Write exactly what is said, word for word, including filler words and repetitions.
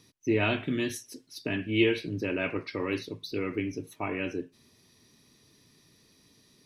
The alchemists spent years in their laboratories observing the fire that